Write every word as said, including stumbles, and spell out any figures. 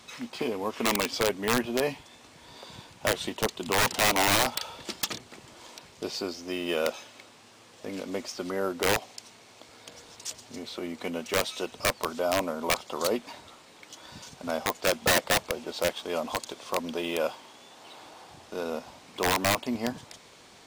Okay, working on my side mirror today. Actually took the door panel off. This is the uh, thing that makes the mirror go. So you can adjust it up or down or left to right. And I hooked that back up. I just actually unhooked it from the, uh, the door mounting here.